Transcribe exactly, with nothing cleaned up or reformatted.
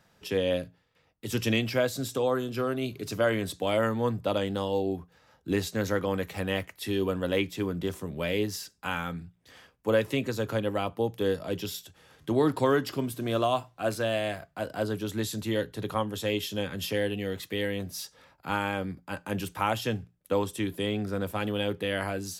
It's, a, it's such an interesting story and journey. It's a very inspiring one that I know listeners are going to connect to and relate to in different ways. Um, but I think as I kind of wrap up, the I just the word courage comes to me a lot as a as I just listened to your to the conversation and shared in your experience. Um, and, and just passion, those two things. And if anyone out there has